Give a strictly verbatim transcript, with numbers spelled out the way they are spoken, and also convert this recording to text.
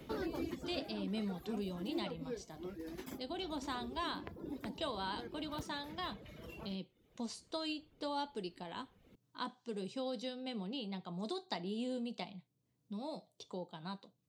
で、えー、メモを取るようになりましたと。で、ゴリゴさんが、今日はゴリゴさんが、えー、ポストイットアプリからApple標準メモになんか戻った理由みたいなのを聞こうかなと